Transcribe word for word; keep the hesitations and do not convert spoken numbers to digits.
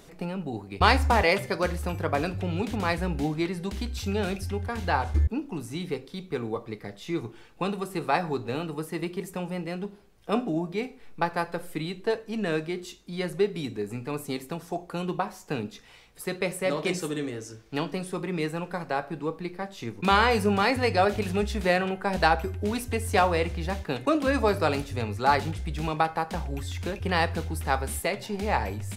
tem hambúrguer. Mas parece que agora eles estão trabalhando com muito mais hambúrgueres do que tinha antes no cardápio. Inclusive aqui pelo aplicativo, quando você vai rodando, você vê que eles estão vendendo hambúrguer, batata frita e nugget e as bebidas. Então assim, eles estão focando bastante. Você percebe não que tem eles... sobremesa. Não tem sobremesa no cardápio do aplicativo. Mas o mais legal é que eles mantiveram no cardápio o especial Eric Jacan. Quando eu e Voz do Além estivemos lá, a gente pediu uma batata rústica, que na época custava sete reais.